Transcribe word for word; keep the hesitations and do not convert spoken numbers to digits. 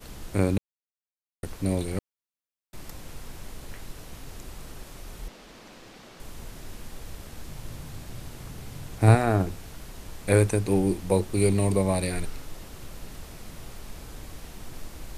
Ee, ne oluyor? Ha, evet evet, o Balıklı Göl'ün orada var yani.